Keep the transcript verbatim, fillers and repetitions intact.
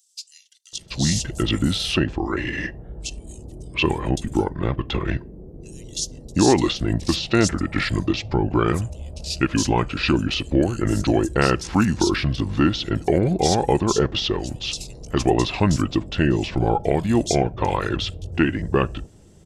Sweet as it is savory. So I hope you brought an appetite. You're listening to the standard edition of this program. If you would like to show your support and enjoy ad-free versions of this and all our other episodes, as well as hundreds of tales from our audio archives dating back to